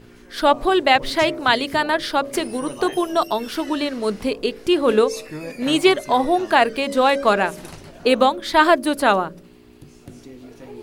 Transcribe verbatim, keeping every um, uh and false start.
সফল ব্যবসায়িক মালিকানার সবচেয়ে গুরুত্বপূর্ণ অংশগুলির মধ্যে একটি হল নিজের অহংকারকে জয় করা এবং সাহায্য চাওয়া।